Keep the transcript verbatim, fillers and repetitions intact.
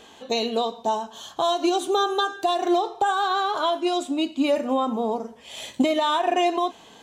pelota. Adiós mamá Carlota, adiós mi tierno amor de la remota